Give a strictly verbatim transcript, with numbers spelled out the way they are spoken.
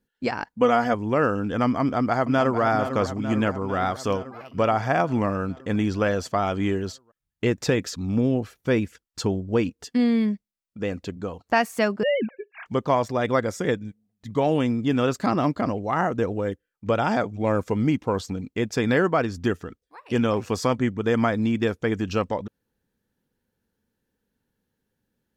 Yeah. But I have learned, and I'm, I'm I have not arrived because you never arrive. So, but I have learned in these last five years, it takes more faith to wait mm. than to go. That's so good. Because, like like I said, going, you know, it's kind of I'm kind of wired that way. But I have learned, for me personally, it's and everybody's different. Right. You know, for some people, they might need their faith to jump off.